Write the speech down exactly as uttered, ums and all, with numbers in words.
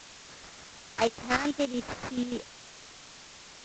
I can't really see